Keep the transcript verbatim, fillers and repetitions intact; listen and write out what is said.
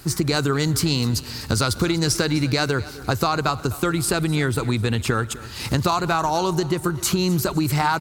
together in teams. As I was putting this study together, I thought about the thirty-seven years that we've been a church and thought about all of the different teams that we've had